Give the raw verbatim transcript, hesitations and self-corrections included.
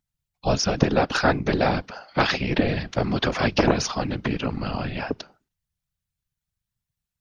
آزاده لبخند به لب و خیره و متفکر از خانه بیرون می‌آید.